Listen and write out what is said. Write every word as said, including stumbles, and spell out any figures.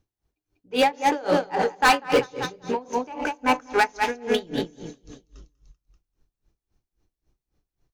They are served as a side dish with most Tex-Mex restaurant meals.